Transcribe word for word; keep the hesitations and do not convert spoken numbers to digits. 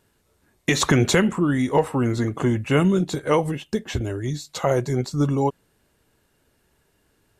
Its contemporary offerings include German to Elvish dictionaries tied into the Lord.